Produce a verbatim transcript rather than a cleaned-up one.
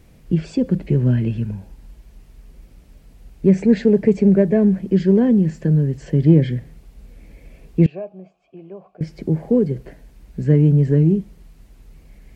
и все подпевали ему. Я слышала, к этим годам и желание становится реже, и жадность и легкость уходят, зови не зови.